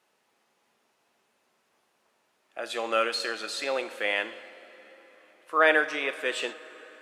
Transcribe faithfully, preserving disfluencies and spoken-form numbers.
As you'll notice, there's a ceiling fan for energy efficient